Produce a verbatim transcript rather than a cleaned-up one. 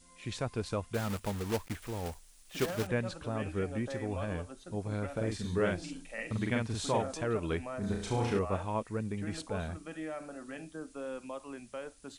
She sat herself down upon the rocky floor, shook the dense cloud of her beautiful hair over her face and breast, and began to sob terribly in the torture of a heart-rending despair.